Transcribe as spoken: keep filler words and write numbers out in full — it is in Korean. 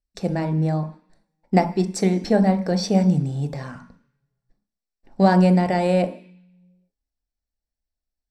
개말며 낯빛을 변할 것이 아니니이다. 왕의 나라에